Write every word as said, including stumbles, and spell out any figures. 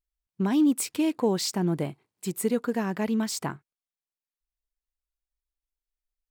毎日稽古をしたので実力が上がりました。